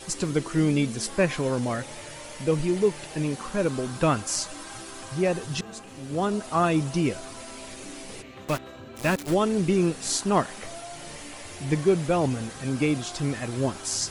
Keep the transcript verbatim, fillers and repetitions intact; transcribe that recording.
Most of the crew needs a special remark, though he looked an incredible dunce. He had just one idea, but that one being snark. The good bellman engaged him at once.